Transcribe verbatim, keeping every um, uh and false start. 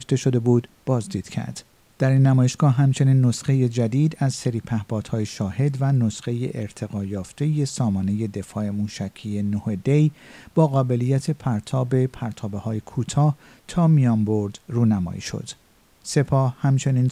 شده بود بازدید کرد. در این نمایشگاه همچنین نسخه جدید از سری پهپادهای شاهد و نسخه ارتقا یافته سامانه دفاع موشکی نه دی با قابلیت پرتاب پرتابه‌های کوتاه تا میانبرد رونمایی شد. سپاه همچنین